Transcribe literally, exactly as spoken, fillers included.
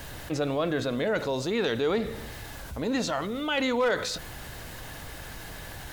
and wonders and miracles either, do we? I mean, these are mighty works.